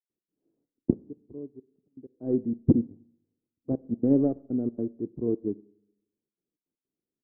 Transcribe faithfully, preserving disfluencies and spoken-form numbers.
the project in the I D P, but never finalized the project.